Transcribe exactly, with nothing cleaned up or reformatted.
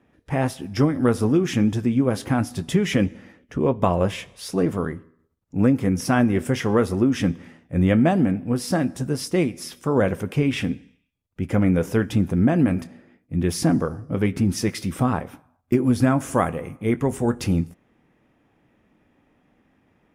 passed joint resolution to the U S Constitution to abolish slavery. Lincoln signed the official resolution, and the amendment was sent to the states for ratification, becoming the thirteenth Amendment in December of eighteen sixty-five. It was now Friday, April fourteenth,